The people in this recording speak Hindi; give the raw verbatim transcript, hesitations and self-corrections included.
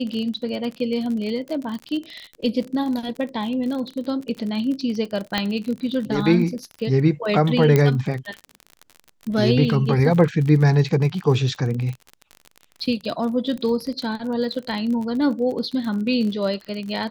गेम्स वगैरह के लिए हम ले लेते हैं, बाकी ये जितना हमारे पास टाइम है ना उसमें तो हम इतना ही चीजें कर पाएंगे, क्योंकि जो ये भी डांस स्किट ये भी कम पोएट्री ये पड़ेगा सब इनफैक्ट, ये वही भी कम ये पड़ेगा, सब। बट फिर भी मैनेज करने की कोशिश करेंगे. ठीक है, और वो जो दो से चार वाला जो टाइम होगा ना वो उसमें हम भी इंजॉय करेंगे यार,